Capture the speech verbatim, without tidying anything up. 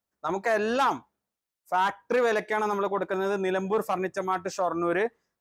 നമുക്കെല്ലാം ഫാക്ടറി വിലക്കാണ് നമ്മൾ കൊടുക്കുന്നത്. Nilambur furniture mart Shoranur